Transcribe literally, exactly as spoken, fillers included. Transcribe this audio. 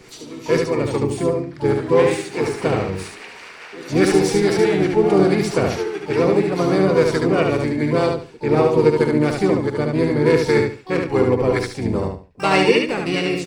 es con la solución de dos estados. Y ese sigue siendo mi punto de vista. Es la única manera de asegurar la dignidad y la autodeterminación que también merece el pueblo palestino. Biden también